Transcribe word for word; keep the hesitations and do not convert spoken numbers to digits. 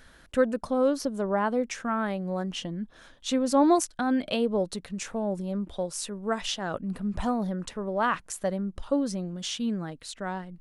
Toward the close of the rather trying luncheon, she was almost unable to control the impulse to rush out and compel him to relax that imposing machine-like stride.